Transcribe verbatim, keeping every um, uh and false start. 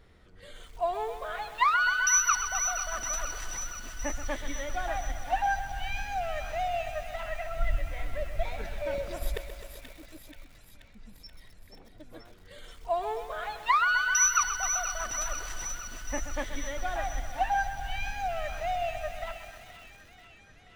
Oh my God! You got it. Oh my God! You got it.